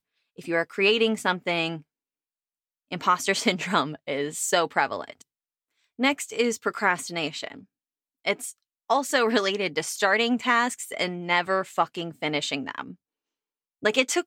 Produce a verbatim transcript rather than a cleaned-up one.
If you are creating something, imposter syndrome is so prevalent. Next is procrastination. It's also related to starting tasks and never fucking finishing them. Like, it took